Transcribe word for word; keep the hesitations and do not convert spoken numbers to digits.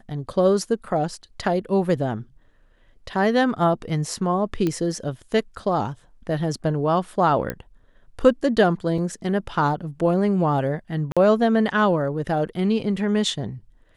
and close the crust tight over them. Tie them up in small pieces of thick cloth that has been well floured. Put the dumplings in a pot of boiling water and boil them an hour without any intermission.